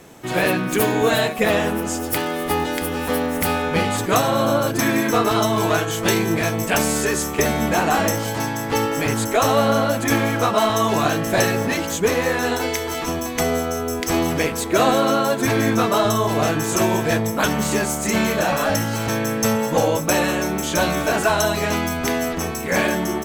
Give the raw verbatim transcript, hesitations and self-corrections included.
Wenn du erkennst, mit Gott über Mauern springen, das ist kinderleicht. Mit Gott über Mauern fällt nicht schwer. Mit Gott über Mauern, so wird manches Ziel erreicht. Wo Menschen versagen,